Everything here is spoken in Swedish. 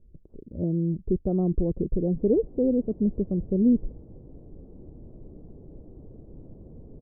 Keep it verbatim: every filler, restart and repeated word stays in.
um, tittar man på typ hur den ser ut så är det så mycket som ser likt